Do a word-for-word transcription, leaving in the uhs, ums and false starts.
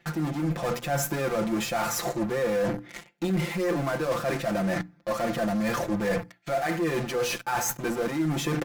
وقتی میگیم پادکست رادیو شخص خوبه، این ه اومده آخر کلمه، آخر کلمه خوبه و اگه جاش است بذاری میشه